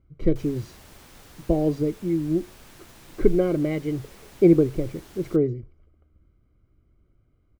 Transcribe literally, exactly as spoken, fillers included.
catches balls that you could not imagine anybody catching. It's crazy.